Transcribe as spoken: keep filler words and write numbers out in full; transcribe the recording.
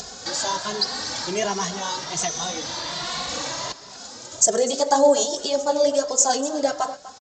Misalkan ini ranahnya S M A gitu. Seperti diketahui, event Liga Futsal ini mendapat